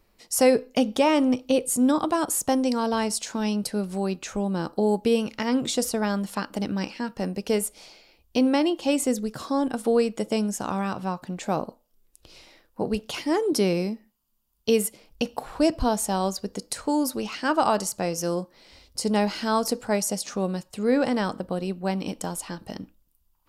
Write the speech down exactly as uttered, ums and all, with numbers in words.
So again, it's not about spending our lives trying to avoid trauma or being anxious around the fact that it might happen, because in many cases, we can't avoid the things that are out of our control. What we can do is equip ourselves with the tools we have at our disposal to know how to process trauma through and out the body when it does happen.